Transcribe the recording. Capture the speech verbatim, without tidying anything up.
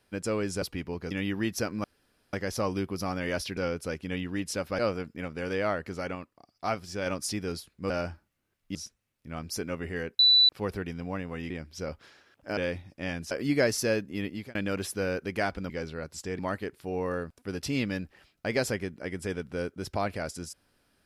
it's always us people because, you know, you read something like, like I saw Luke was on there yesterday. It's like, you know, you read stuff like, oh, you know, there they are. Because I don't, obviously I don't see those, uh, you know, I'm sitting over here at four thirty in the morning where you am. So, uh, and so you guys said, you know, you kind of noticed the, the gap in the, you guys are at the stadium market for, for the team. And I guess I could, I could say that the, this podcast is